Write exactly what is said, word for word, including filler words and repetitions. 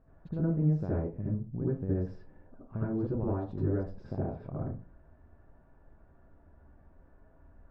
something in sight, and with this I was obliged to rest satisfied.